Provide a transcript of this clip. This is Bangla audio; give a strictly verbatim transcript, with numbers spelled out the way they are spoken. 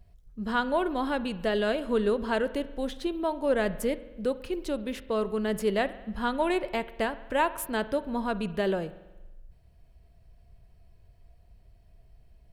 ভাঙড় মহাবিদ্যালয় হল ভারতের পশ্চিমবঙ্গ রাজ্যের দক্ষিণ চব্বিশ পরগনা জেলার ভাঙড়ের একটা প্রাক স্নাতক মহাবিদ্যালয়।